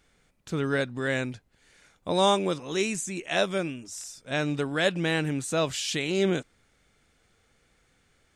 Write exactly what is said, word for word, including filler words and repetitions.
to the Red Brand, along with Lacey Evans and the Red Man himself, Sheamus.